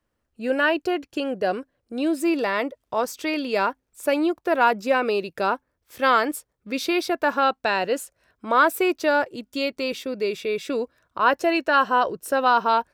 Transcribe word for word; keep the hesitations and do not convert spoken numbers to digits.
United kingdom, New Zealand, Australia, संयुक्तराज्यामेरिका, France, विशेषतः Paris, मासे च इत्येतेषु देशेषु आचरिताः उत्सवाः